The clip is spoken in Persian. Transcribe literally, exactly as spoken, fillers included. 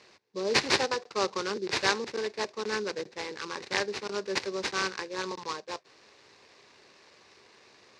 باعث می‌شود کارکنان بیشتر مشارکت کنند و بهترین عملکردشان را داشته باشند. اگر ما مودب